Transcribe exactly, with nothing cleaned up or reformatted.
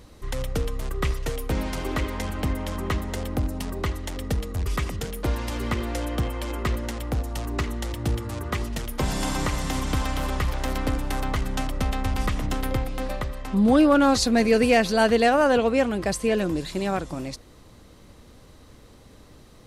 Muy buenos mediodías. La delegada del Gobierno en Castilla y León, Virginia Barcones.